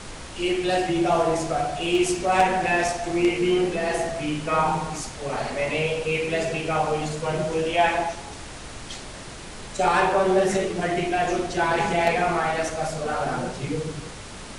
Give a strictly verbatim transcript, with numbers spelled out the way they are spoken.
a plus b का whole square a square plus two A B plus b का square. मैंने a plus b का whole square बोल दिया है। चार को अंदर से मल्टीप्लाई जो चार क्या आएगा माइनस का सोलह बराबर जीरो।